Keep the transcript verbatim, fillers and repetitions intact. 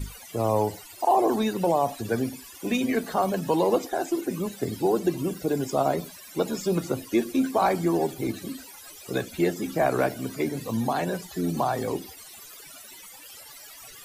So all are reasonable options. I mean, leave your comment below. Let's kind of see what the group thinks. What would the group put in its eye? Let's assume it's a fifty-five-year-old patient with a P S C cataract and the patient's a minus two myope.